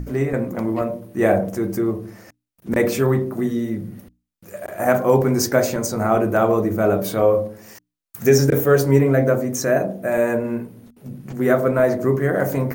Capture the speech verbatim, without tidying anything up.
and, and we want yeah to to make sure we we have open discussions on how the DAO will develop. So this is the first meeting, like David said, and we have a nice group here. I think